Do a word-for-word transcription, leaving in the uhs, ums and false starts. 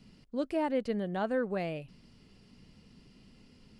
Look at it in another way.